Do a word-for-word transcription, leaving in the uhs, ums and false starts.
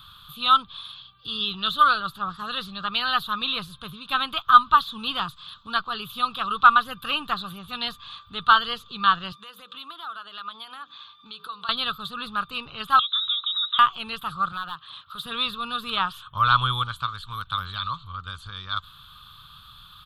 Y no solo a los trabajadores, sino también a las familias, específicamente AMPAs Unidas, una coalición que agrupa más de treinta asociaciones de padres y madres. Desde primera hora de la mañana, mi compañero José Luis Martín está en esta jornada. José Luis, buenos días. Hola, muy buenas tardes, muy buenas tardes ya, ¿no? Desde ya...